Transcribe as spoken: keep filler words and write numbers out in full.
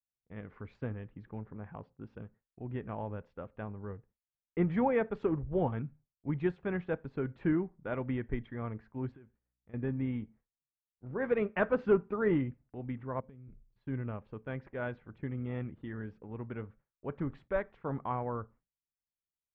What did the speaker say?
and for Senate. He's going from the House to the Senate. We'll get into all that stuff down the road. Enjoy episode one. We just finished episode two. That'll be a Patreon exclusive. And then the riveting episode three will be dropping soon enough. So thanks, guys, for tuning in. Here is a little bit of what to expect from our